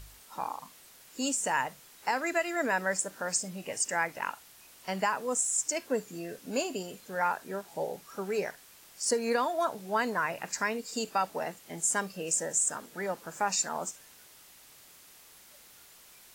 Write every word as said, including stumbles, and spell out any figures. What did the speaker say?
Paul. He said, everybody remembers the person who gets dragged out, and that will stick with you maybe throughout your whole career. So you don't want one night of trying to keep up with, in some cases, some real professionals